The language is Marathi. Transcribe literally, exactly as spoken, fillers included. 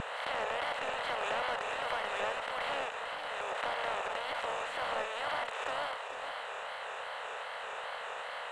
लोकांना अगदी असहज वाटतं.